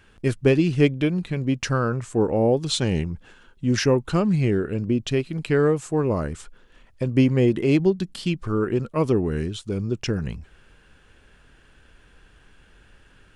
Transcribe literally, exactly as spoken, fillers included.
If Betty Higdon can be turned for all the same, you shall come here and be taken care of for life, and be made able to keep her in other ways than the turning.